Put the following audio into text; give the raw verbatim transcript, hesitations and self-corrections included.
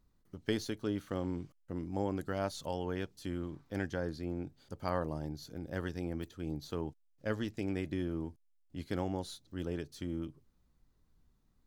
But basically from, from mowing the grass all the way up to energizing the power lines and everything in between. So everything they do, you can almost relate it to